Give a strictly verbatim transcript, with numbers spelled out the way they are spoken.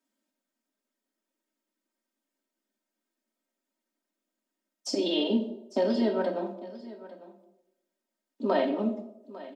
Sí, eso sí es verdad. Eso sí es verdad. Bueno, bueno.